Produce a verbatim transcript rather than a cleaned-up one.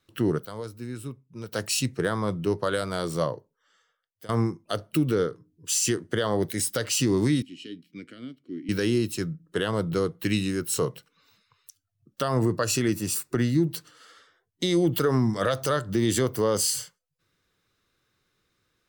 тура. Там вас довезут на такси прямо до Поляны Азал. Там оттуда все, прямо вот из такси вы выйдете, сядете на канатку и доедете прямо до три девятьсот. Там вы поселитесь в приют, и утром Ратрак довезет вас